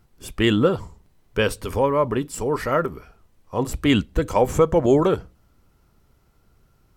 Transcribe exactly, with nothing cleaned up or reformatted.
Spille. Bestefar var blitt så skjelv. Han spilte kaffe på bordet.